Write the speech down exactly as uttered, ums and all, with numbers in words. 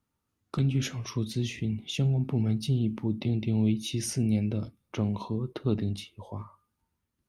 根据上述资讯，相关部门进一步订定为期四年的整合特定计划。